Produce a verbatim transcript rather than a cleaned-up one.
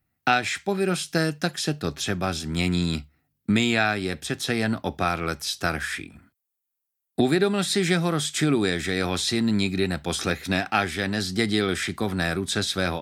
Až povyroste, tak se to třeba změní. Mia je přece jen o pár let starší. Uvědomil si, že ho rozčiluje, že jeho syn nikdy neposlechne a že nezdědil šikovné ruce svého